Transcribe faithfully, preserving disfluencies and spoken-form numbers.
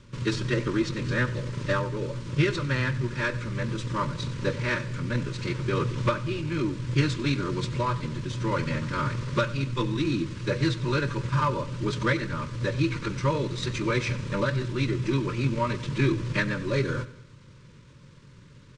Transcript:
is to take a recent example, Al Gore. Here's a man who had tremendous promise, that had tremendous capability, but he knew his leader was plotting to destroy mankind. But he believed that his political power was great enough that he could control the situation and let his leader do what he wanted to do, and then later